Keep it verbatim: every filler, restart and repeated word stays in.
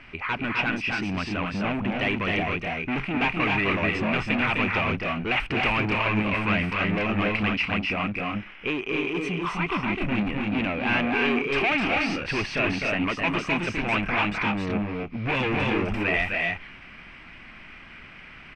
Had no chance to see myself moulded day by day. Looking back, I realised nothing have I done, left to die with only a friend, alone I clenched my gun. It, it, it's incredibly poignant, you know, and it, timeless to a certain extent. Like, obviously it's applying perhaps to more world warfare.